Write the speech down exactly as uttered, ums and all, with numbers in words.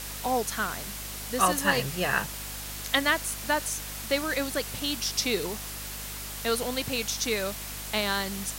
all time. This all is time, like, yeah. And that's, that's, they were, it was like page two. It was only page two. And